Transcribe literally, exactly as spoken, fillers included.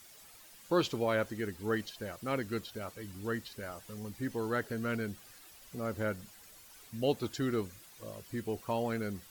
First of all, I have to get a great staff, not a good staff, a great staff. And when people are recommending, you know, I've had multitude of uh, people calling and